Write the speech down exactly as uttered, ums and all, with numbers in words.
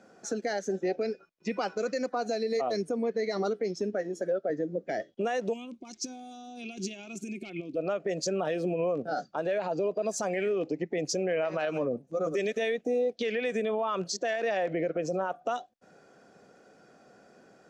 असेल काय असेल ते, पण जी पात्रतेनं पास झालेले त्यांचं मत आहे की आम्हाला पेन्शन पाहिजे, सगळं पाहिजे. मग काय नाही, दोन हजार पाचच्या याला जे आर एस त्यांनी काढलं होतं ना पेन्शन नाहीच म्हणून, आणि त्यावेळी हजर होताना सांगितलं होतं की पेन्शन मिळणार नाही म्हणून. त्यांनी त्यावेळी ते केलेले, त्यांनी बाबा आमची तयारी आहे बिगर पेन्शन. आता